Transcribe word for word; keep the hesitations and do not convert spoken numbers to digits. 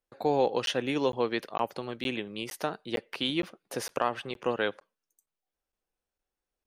такого ошалілого від автомобілів міста, як Київ, це справжній прорив.